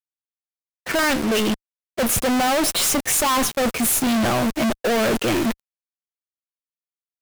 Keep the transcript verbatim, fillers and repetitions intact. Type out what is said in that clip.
Currently, it's the most successful casino in Oregon.